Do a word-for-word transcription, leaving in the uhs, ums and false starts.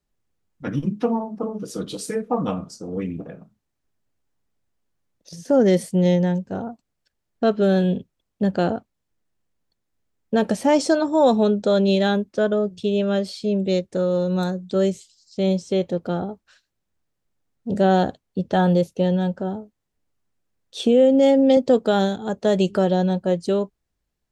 まあ、忍たま乱太郎ってそれ女性ファンなんですごい多いみたいな。そうですね。なんか、多分、なんか、なんか最初の方は本当に乱太郎、きり丸しんべヱと、まあ、土井先生とかがいたんですけど、なんか、きゅうねんめとかあたりから、なんか、上